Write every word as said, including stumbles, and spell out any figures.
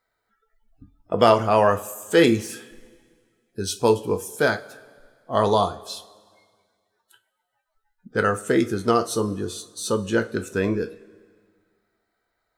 about how our faith is supposed to affect our lives. That our faith is not some just subjective thing that